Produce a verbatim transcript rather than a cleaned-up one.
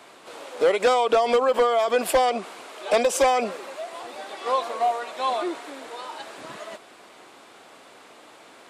There they go, down the river, having fun in the sun. The girls are already going.